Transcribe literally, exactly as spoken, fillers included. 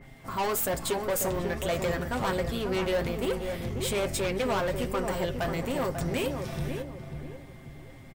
House searching కోసం ఉన్నట్లయితే కనుక వాళ్ళకి ఈ వీడియో అనేది షేర్ చేయండి, వాళ్ళకి కొంత హెల్ప్ అనేది అవుతుంది.